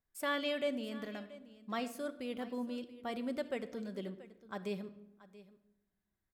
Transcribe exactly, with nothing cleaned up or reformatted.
സാലെയുടെ നിയന്ത്രണം മൈസൂർ പീഠഭൂമിയിൽ പരിമിതപ്പെടുത്തുന്നതിലും അദ്ദേഹം അദ്ദേഹം